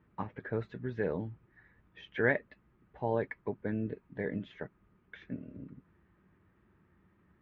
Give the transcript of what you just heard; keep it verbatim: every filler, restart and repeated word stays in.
Off the coast of Brazil, Strait Pollock opened their instruction.